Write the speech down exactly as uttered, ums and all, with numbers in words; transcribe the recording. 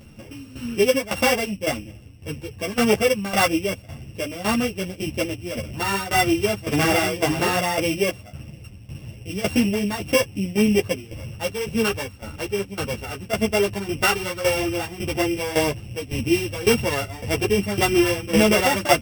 Y ella me casaba veinte años, con una mujer maravillosa, que me ama y que me, y que me quiere. Maravillosa, maravillosa, maravillosa. Y yo soy muy macho y muy mujeriego. Hay que decir una cosa, hay que decir una cosa. ¿A ti te aceptan los comentarios de, de la gente cuando te critica y eso? ¿O qué piensas de mí? No me pasa,